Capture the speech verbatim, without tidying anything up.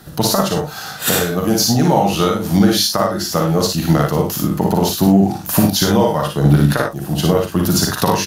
postacią. No więc nie może w myśl starych stalinowskich metod po prostu funkcjonować, powiem delikatnie, funkcjonować w polityce ktoś,